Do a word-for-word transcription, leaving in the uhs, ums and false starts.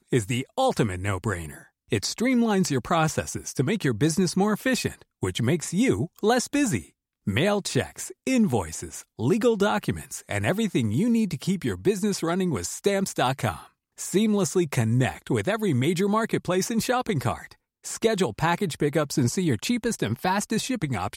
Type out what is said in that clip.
is the ultimate no-brainer. It streamlines your processes to make your business more efficient, which makes you less busy. Mail checks, invoices, legal documents, and everything you need to keep your business running with Stamps dot com. Seamlessly connect with every major marketplace and shopping cart. Schedule package pickups and see your cheapest and fastest shipping options